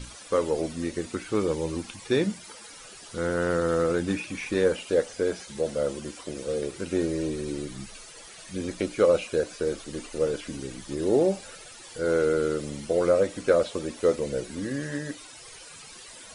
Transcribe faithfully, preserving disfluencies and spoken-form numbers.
pas avoir oublié quelque chose avant de vous quitter. Euh, les fichiers H T Access, bon ben vous les trouverez, les, les écritures H T Access, vous les trouverez à la suite de la vidéo. Euh, bon, la récupération des codes, on a vu.